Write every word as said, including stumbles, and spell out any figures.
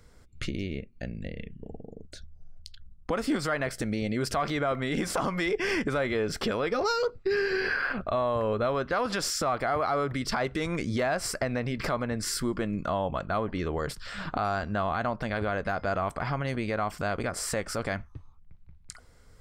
P enabled. What if he was right next to me and he was talking about me? He saw me. He's like, is killing allowed? Oh, that would that would just suck. I, I would be typing yes, and then he'd come in and swoop in. Oh my, that would be the worst. Uh, no, I don't think I got it that bad off. But how many did we get off of that? We got six. Okay.